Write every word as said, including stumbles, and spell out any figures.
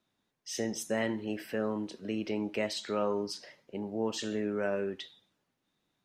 Since then he filmed leading guest roles in Waterloo Road.